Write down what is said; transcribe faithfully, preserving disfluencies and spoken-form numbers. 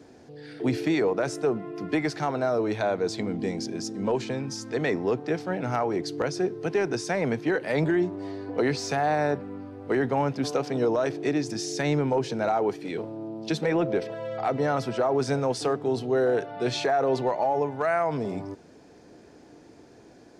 We feel. That's the, the biggest commonality we have as human beings is emotions. They may look different in how we express it, but they're the same. If you're angry or you're sad or you're going through stuff in your life, it is the same emotion that I would feel. It just may look different. I'll be honest with you, I was in those circles where the shadows were all around me.